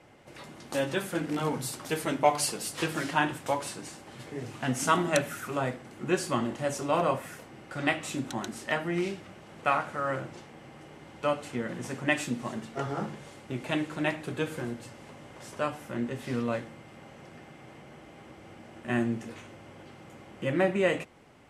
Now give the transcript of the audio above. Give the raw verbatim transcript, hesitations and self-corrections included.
There are different nodes, different boxes, different kind of boxes. Okay. And some have, like this one, it has a lot of connection points. Every darker dot here is a connection point. Uh-huh. You can connect to different stuff, and if you like, and yeah, maybe I can